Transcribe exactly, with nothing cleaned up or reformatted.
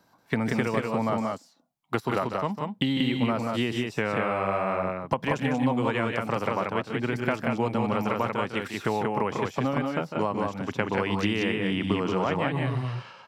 финансироваться у нас государством, и у нас есть э, по-прежнему много вариантов разрабатывать игры. С каждым годом разрабатывать их все проще становится. Главное, чтобы у тебя была идея и было желание.